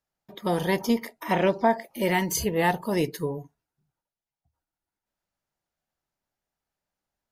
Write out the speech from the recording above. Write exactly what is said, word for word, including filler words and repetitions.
Sartu aurretik arropak erantzi beharko ditugu.